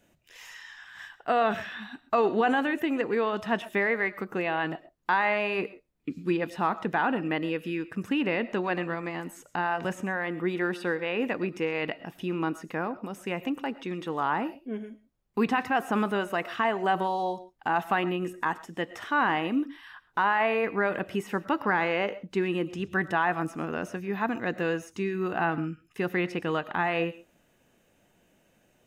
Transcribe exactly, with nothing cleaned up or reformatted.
Uh, oh, one other thing that we will touch very, very quickly on. I we have talked about, and many of you completed, the When in Romance uh, listener and reader survey that we did a few months ago, mostly I think like June, July. Mm-hmm. We talked about some of those like high level uh, findings at the time. I wrote a piece for Book Riot doing a deeper dive on some of those. So if you haven't read those, do um, feel free to take a look. I